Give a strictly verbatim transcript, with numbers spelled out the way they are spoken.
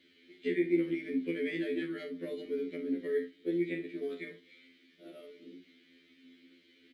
Typically don't even put them in. I never have a problem with them coming apart, but you can if you want to. Um,